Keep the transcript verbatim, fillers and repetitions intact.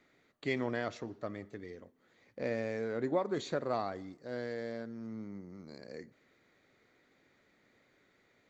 che non è assolutamente vero. Eh, riguardo ai serrai, ehm,